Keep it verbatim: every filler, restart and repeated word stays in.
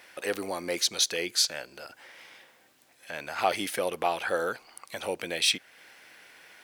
Everyone makes mistakes, and uh, and how he felt about her, and hoping that she